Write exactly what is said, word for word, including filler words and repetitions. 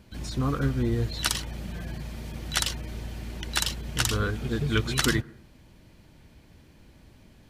It's not over yet. Although it looks pretty.